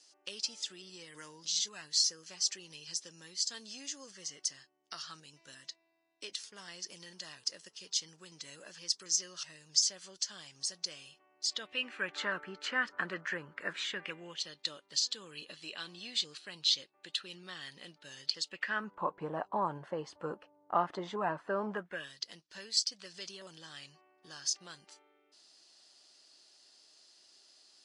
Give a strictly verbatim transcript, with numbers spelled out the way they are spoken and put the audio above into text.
eighty-three-year-old João Silvestrini has the most unusual visitor, a hummingbird. It flies in and out of the kitchen window of his Brazil home several times a day, stopping for a chirpy chat and a drink of sugar water. The story of the unusual friendship between man and bird has become popular on Facebook, after João filmed the bird and posted the video online last month.